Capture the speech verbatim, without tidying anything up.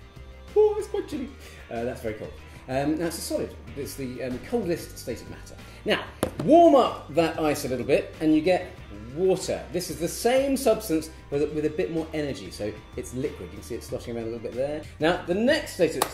Oh, it's quite chilly. Uh, that's very cold. Um, now it's a solid. It's the um, coldest state of matter. Now, warm up that ice a little bit and you get water. This is the same substance with a, with a bit more energy, so it's liquid. You can see it sloshing around a little bit there. Now, the next state of